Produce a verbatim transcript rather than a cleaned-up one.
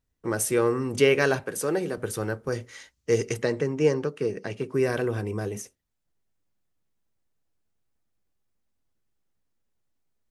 Información llega a las personas y la persona pues eh, está entendiendo que hay que cuidar a los animales.